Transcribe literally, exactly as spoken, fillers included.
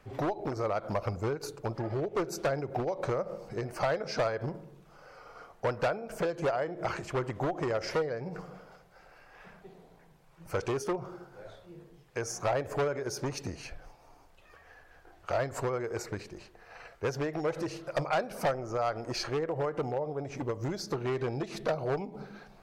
Gurkensalat machen willst und du hobelst deine Gurke in feine Scheiben und dann fällt dir ein, ach, ich wollte die Gurke ja schälen. Verstehst du? Es, Reihenfolge ist wichtig. Reihenfolge ist wichtig. Deswegen möchte ich am Anfang sagen, ich rede heute Morgen, wenn ich über Wüste rede, nicht darum,